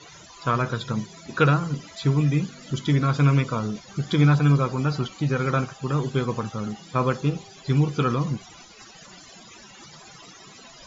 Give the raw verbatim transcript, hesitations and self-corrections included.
చాలా కష్టం. ఇక్కడ శివుంది సృష్టి వినాశనమే కాదు సృష్టి వినాశనమే కాకుండా సృష్టి జరగడానికి కూడా ఉపయోగపడతాడు. కాబట్టి త్రిమూర్తులలో